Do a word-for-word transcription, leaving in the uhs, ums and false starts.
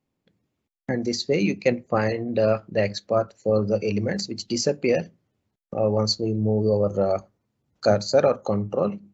And this way you can find uh, the X path for the elements which disappear uh, once we move our uh, cursor or control